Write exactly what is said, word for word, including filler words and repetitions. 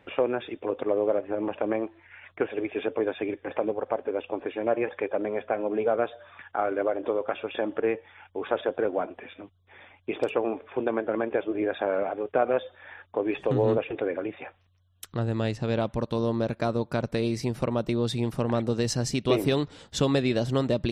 zonas e, por outro lado, garantizamos tamén que o servicio se poida seguir prestando por parte das concesionarias, que tamén están obligadas a levar, en todo caso, sempre, usar sempre guantes, non? E estas son fundamentalmente as medidas adoptadas co visto bo da Xunta de Galicia. Ademais, haberá por todo o mercado cartéis informativos informando desa situación. Sí. Son medidas non de aplicación